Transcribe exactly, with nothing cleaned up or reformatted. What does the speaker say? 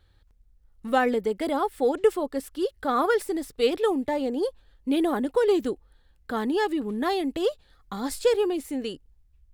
వాళ్ళ దగ్గర ఫోర్డ్ ఫోకస్కి కావలసిన స్పేర్లు ఉంటాయని నేను అనుకోలేదు, కానీ అవి ఉన్నాయంటే ఆశ్చర్యమేసింది.